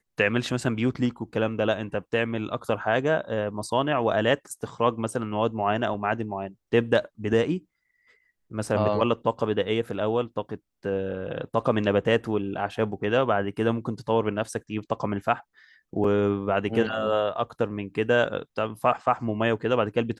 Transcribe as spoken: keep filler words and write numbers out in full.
تعملش مثلا بيوت ليك والكلام ده، لا انت بتعمل اكتر حاجه آه، مصانع والات استخراج مثلا مواد معينه او معادن معينه. تبدا بدائي، مثلا اه. بتولد طاقه بدائيه في الاول، طاقه آه، طاقه من النباتات والاعشاب وكده، وبعد كده ممكن تطور من نفسك تجيب طاقه من الفحم، وبعد كده م- اكتر من كده بتاع فح- فحم وميه وكده. بعد كده